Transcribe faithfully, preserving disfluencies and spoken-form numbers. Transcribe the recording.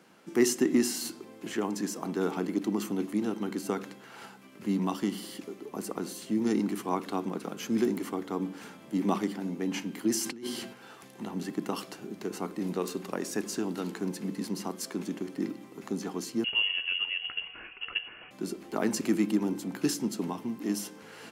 Das Beste ist, schauen Sie es an, der heilige Thomas von Aquin hat mal gesagt, wie mache ich, als, als Jünger ihn gefragt haben, also als Schüler ihn gefragt haben, wie mache ich einen Menschen christlich? Und da haben sie gedacht, der sagt ihnen da so drei Sätze und dann können sie mit diesem Satz, können sie, durch die, können sie hausieren. Das, der einzige Weg, jemanden zum Christen zu machen, ist,